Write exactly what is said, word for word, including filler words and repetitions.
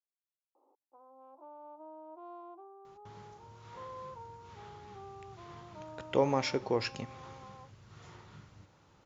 кто маши кошки